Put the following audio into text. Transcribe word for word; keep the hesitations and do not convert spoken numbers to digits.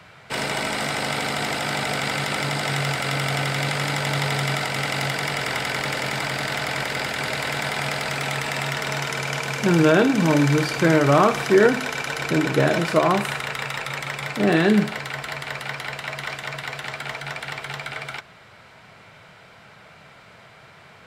And then I'll just turn it off here, turn the gas off, and